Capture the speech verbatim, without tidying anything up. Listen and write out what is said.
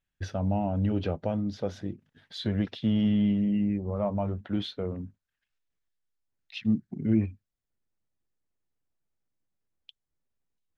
récemment, New Japan, ça c'est celui qui voilà, m'a le plus... euh, qui m- oui,